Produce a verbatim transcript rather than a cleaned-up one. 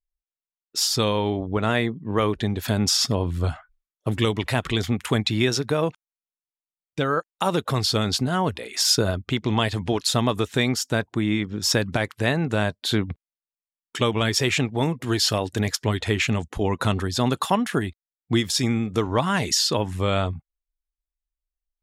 So when I wrote in defense of, uh, of global capitalism twenty years ago, there are other concerns nowadays. Uh, people might have bought some of the things that we said back then, that uh, globalization won't result in exploitation of poor countries. On the contrary, we've seen the rise of uh,